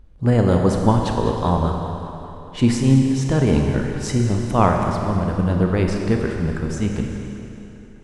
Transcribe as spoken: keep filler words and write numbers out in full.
Layla was watchful of Alma. She seemed studying her, seeing how far this woman of another race differed from the Kosekin.